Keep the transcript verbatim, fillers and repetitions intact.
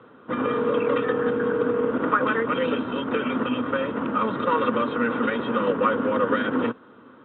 My name is Lucas Fay. I was calling about some information on whitewater rafting.